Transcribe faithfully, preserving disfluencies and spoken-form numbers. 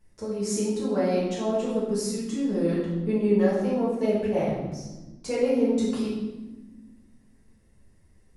till he sent away in charge of a Basotho herd who knew nothing of their plans, telling him to keep